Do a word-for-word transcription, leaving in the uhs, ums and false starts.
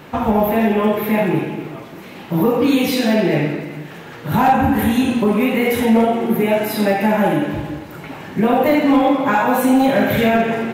Comment faire une langue fermée, repliée sur elle-même, rabougrie au lieu d'être une langue ouverte sur la Caraïbe. L'entêtement à enseigner un créole